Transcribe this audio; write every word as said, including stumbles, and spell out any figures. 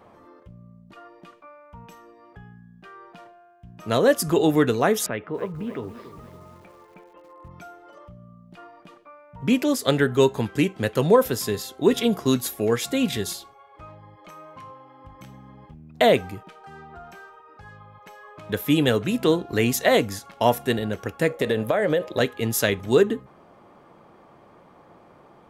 Now let's go over the life cycle of beetles. Beetles undergo complete metamorphosis, which includes four stages. Egg. The female beetle lays eggs, often in a protected environment like inside wood,